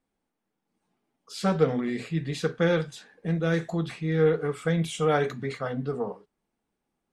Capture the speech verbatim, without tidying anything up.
Suddenly he disappeared, and I could hear a faint shriek behind the wall.